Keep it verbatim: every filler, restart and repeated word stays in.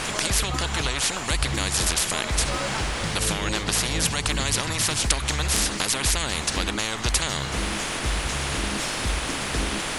The peaceful population recognizes this fact. The foreign embassies recognize only such documents as are signed by the mayor of the town.